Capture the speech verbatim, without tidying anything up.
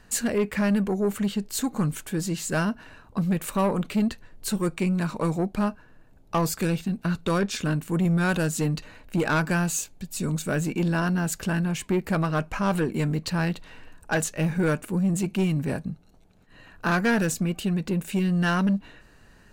Israel keine berufliche Zukunft für sich sah und mit Frau und Kind zurückging nach Europa, ausgerechnet nach Deutschland, wo die Mörder sind, wie Agas bzw. Ilanas kleiner Spielkamerad Pavel ihr mitteilt, als er hört, wohin sie gehen werden. Aga, das Mädchen mit den vielen Namen,